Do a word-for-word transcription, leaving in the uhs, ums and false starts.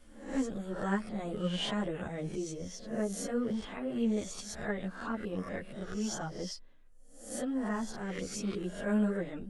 Presently, Black Knight overshadowed our enthusiast, who had so entirely missed his part of copying clerk in the police office. Some vast object seemed to be thrown over him,